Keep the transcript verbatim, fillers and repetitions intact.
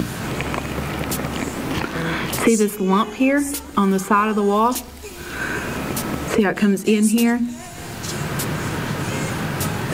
See this lump here on the side of the wall? See how it comes in here?